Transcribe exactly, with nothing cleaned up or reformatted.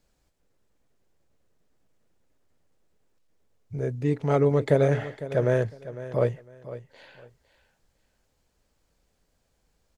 نديك معلومة كلام كمان. طيب.